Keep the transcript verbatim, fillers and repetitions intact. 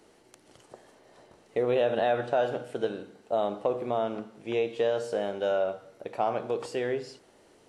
Here we have an advertisement for the um, Pokemon V H S and uh, a comic book series.